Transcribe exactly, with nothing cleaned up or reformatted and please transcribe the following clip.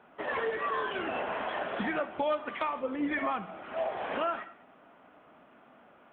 You see the pause? I can't believe it, man. Huh?